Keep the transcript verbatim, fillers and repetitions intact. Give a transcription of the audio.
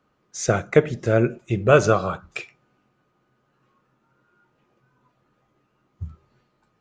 Sa capitale est Bazarak.